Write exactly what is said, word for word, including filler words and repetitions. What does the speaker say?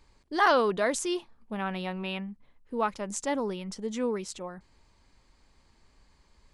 "'Lo, Darcy," went on a young man, who walked unsteadily into the jewelry store.